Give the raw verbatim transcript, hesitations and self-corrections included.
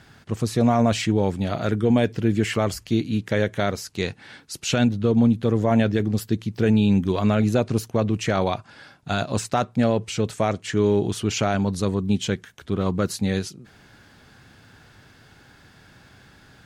profesjonalna siłownia, ergometry wioślarskie i kajakarskie, sprzęt do monitorowania diagnostyki treningu, analizator składu ciała. Ostatnio przy otwarciu usłyszałem od zawodniczek, które obecnie